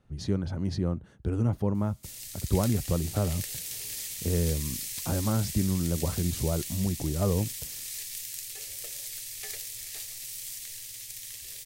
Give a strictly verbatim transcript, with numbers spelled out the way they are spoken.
misiones a misión, pero de una forma actual y actualizada. Eh, además tiene un lenguaje visual muy cuidado.